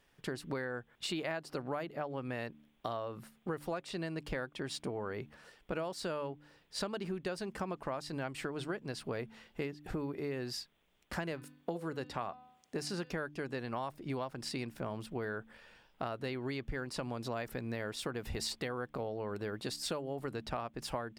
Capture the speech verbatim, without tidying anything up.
where she adds the right element of reflection in the character's story, but also somebody who doesn't come across, and I'm sure it was written this way, who is kind of over the top. This is a character that in off, you often see in films where uh, they reappear in someone's life and they're sort of hysterical or they're just so over the top it's hard